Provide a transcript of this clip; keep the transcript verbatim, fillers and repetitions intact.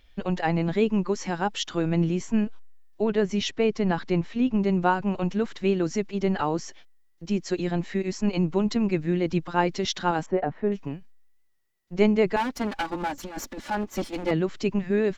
und einen Regenguss herabströmen ließen, oder sie spähte nach den fliegenden Wagen und Luftvelocipeden aus, die zu ihren Füßen in buntem Gewühle die breite Straße erfüllten. Denn der Garten Aromasias befand sich in der luftigen Höhe